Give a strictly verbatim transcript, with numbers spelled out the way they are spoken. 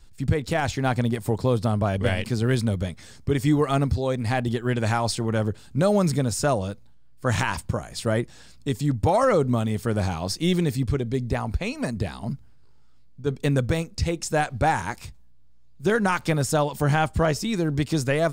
If you paid cash, you're not going to get foreclosed on by a bank because right. there is no bank. But if you were unemployed and had to get rid of the house or whatever, no one's going to sell it for half price, right? If you borrowed money for the house, even if you put a big down payment down, the and the bank takes that back, they're not going to sell it for half price either because they have